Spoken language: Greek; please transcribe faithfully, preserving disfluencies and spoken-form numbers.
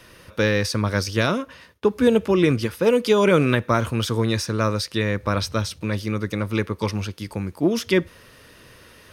σε μαγαζιά, το οποίο είναι πολύ ενδιαφέρον και ωραίο είναι να υπάρχουν σε γωνιές της Ελλάδας και παραστάσεις που να γίνονται και να βλέπει ο κόσμος εκεί κωμικούς. Και